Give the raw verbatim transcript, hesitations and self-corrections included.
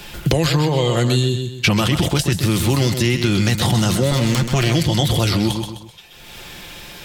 Bonjour Rémi. Jean-Marie, pourquoi cette volonté de mettre en avant Napoléon pendant trois jours ?